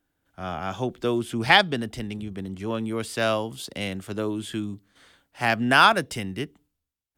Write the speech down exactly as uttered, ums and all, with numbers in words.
Uh, I hope those who have been attending, you've been enjoying yourselves. And for those who have not attended,